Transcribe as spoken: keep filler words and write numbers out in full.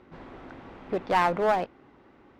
หยุดยาวด้วย